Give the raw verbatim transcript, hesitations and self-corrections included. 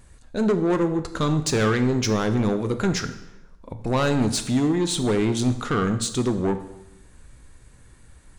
and the water would come tearing and driving over the country, applying its furious waves and currents to the warped